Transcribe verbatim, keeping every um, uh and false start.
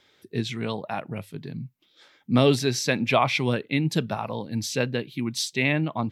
Israel at Rephidim. Moses sent Joshua into battle and said that he would stand on